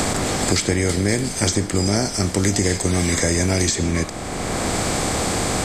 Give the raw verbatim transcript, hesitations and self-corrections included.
Posteriorment es diplomà en política econòmica i anàlisi monetària.